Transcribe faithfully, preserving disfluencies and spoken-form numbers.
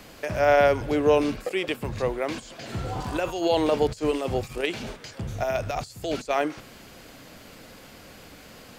Um, we run three different programs, level one, level two and level three. Uh, that's full time.